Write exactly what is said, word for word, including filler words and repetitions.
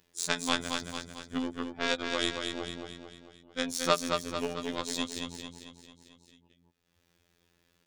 Send my man who had away, then suddenly the Lord was seeking.